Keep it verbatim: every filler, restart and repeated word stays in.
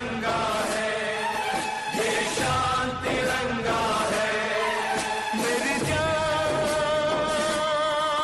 तिरंगा है, ये शान तिरंगा है, मेरी जान